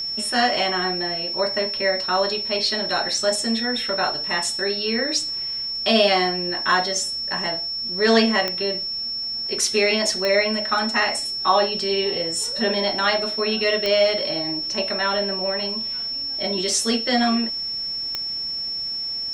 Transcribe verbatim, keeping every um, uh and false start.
Lisa, and I'm an orthokeratology patient of Doctor Schlesinger's for about the past three years. And I just, I have really had a good experience wearing the contacts. All you do is put them in at night before you go to bed and take them out in the morning, and you just sleep in them.